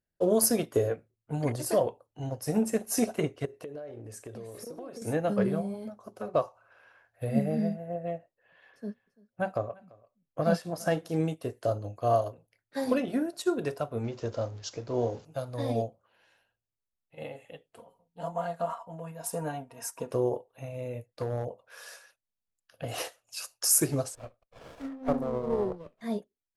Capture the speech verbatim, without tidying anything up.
多すぎて、もう実は、もう全然ついていけてないんですけえ、ど、すごいですね。なんそうですよかいろんなね。方が、へうんうん。え。そう。なんか、はい。私も最近見てたのが、これ はい。YouTube で多分見てたんですけど、あはい。の、えーっと、名前が思い出せないんですけど、えーっと、えーちょっとすいません。あの、はい。